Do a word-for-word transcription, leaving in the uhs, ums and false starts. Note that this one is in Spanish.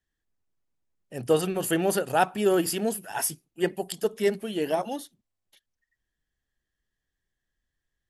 Entonces nos fuimos rápido, hicimos así bien poquito tiempo y llegamos.